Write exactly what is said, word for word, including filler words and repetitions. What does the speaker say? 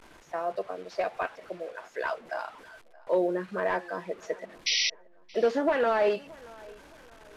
estaba tocándose aparte como una flauta o unas maracas, etcétera. Entonces, bueno, ahí